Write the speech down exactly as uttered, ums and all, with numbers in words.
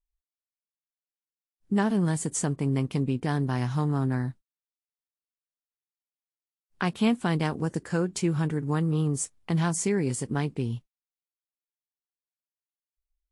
Not unless it's something that can be done by a homeowner. I can't find out what the code two oh one means, and how serious it might be.